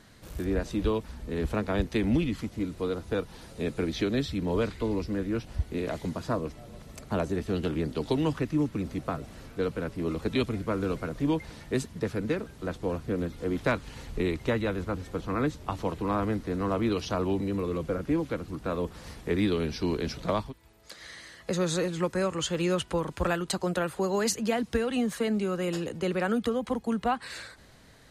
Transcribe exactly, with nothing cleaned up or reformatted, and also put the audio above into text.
Es decir, ha sido eh, francamente muy difícil poder hacer eh, previsiones y mover todos los medios eh, acompasados a las direcciones del viento, con un objetivo principal del operativo. El objetivo principal del operativo es defender las poblaciones, evitar eh, que haya desgracias personales. Afortunadamente no lo ha habido, salvo un miembro del operativo que ha resultado herido en su, en su trabajo. Eso es, es lo peor, los heridos por, por la lucha contra el fuego. Es ya el peor incendio del, del verano y todo por culpa